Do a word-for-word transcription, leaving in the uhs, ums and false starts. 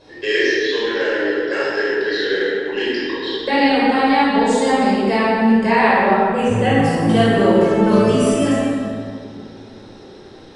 Es sobre la libertad de los prisioneros políticos. Dale no calla, Voz de América, Nicaragua. Están escuchando Noticias